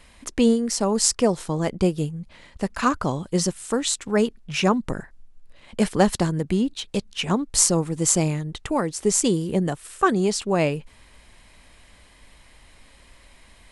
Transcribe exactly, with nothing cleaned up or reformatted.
Being so skillful at digging, the cockle is a first-rate jumper. If left on the beach, it jumps over the sand towards the sea in the funniest way.